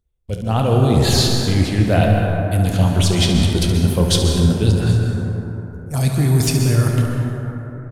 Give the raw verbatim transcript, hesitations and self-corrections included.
But not always do you hear that in the conversations between the folks within the business. I agree with you there.